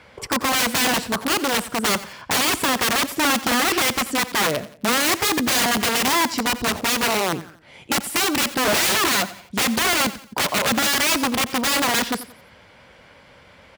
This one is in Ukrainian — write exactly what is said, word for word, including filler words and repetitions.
Коли я замуж выходила, сказал: Алисенька, родственники мужа – это святое. Но я никогда не говорила ничего плохого на них. І це врятувало, я думаю, одного разу врятувало нашу